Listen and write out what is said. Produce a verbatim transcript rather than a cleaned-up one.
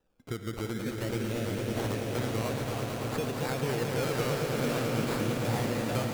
Could